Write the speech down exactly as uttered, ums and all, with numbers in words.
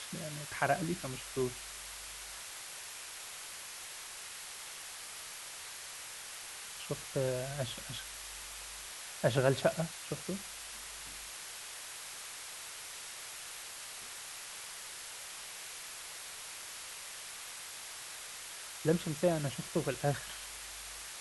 يعني اتحرق لي فما شفتوش. شفت أش... أش... اشغال شقة شفته. لام شمسية انا شفته في الاخر.